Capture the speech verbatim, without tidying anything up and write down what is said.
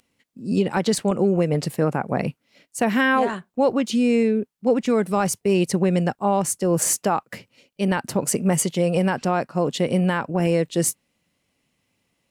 you know, I just want all women to feel that way. So how, yeah. what would you, what would your advice be to women that are still stuck in that toxic messaging, in that diet culture, in that way of just